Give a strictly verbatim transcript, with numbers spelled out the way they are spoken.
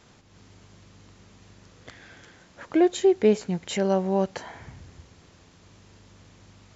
включи песню пчеловод